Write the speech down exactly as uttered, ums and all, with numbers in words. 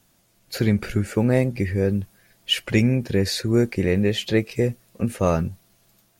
Zu den Prüfungen gehören Springen, Dressur, Geländestrecke und Fahren.